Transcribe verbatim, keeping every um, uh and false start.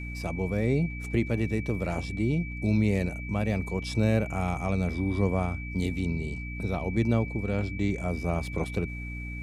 Sabovej. V prípade tejto vraždy umie Marian Kočner a Alena Žúžová nevinní za objednávku vraždy a za sprostredkovanie.